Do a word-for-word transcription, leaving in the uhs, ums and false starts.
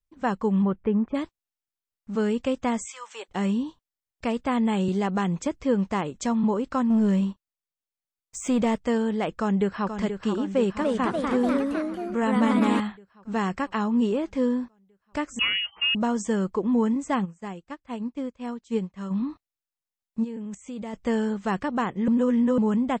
và cùng một tính chất. Với cái ta siêu việt ấy, cái ta này là bản chất thường tại trong mỗi con người. Siddhartha lại còn được học thật kỹ về các phạm thư, Brahmana, và các áo nghĩa thư. Các bao giờ cũng muốn giảng giải các thánh thư theo truyền thống. Nhưng Siddhartha và các bạn luôn luôn luôn muốn đặt